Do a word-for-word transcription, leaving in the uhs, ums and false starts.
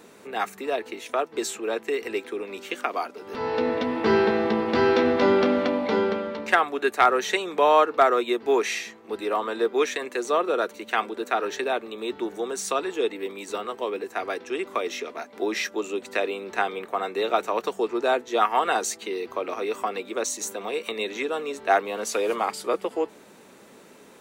نفتی در کشور به صورت الکترونیکی خبر داده. کمبود تراشه این بار برای بوش. مدیر عامل بوش انتظار دارد که کمبود تراشه در نیمه دوم سال جاری به میزان قابل توجهی کاهش یابد. بوش بزرگترین تامین کننده قطعات خودرو در جهان است که کالاهای خانگی و سیستم‌های انرژی را نیز در میان سایر محصولات خود